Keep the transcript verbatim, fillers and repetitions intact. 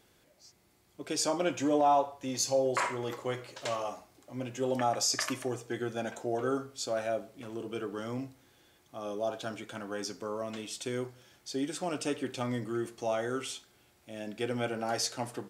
Okay, so I'm going to drill out these holes really quick. Uh, I'm going to drill them out a sixty-fourth bigger than a quarter, so I have you know, a little bit of room. Uh, a lot of times you kind of raise a burr on these two. So you just want to take your tongue and groove pliers and get them at a nice comfortable